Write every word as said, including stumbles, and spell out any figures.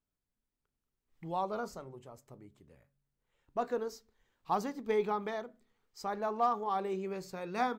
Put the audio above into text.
Dualara sarılacağız tabii ki de. Bakınız Hazreti Peygamber sallallahu aleyhi ve sellem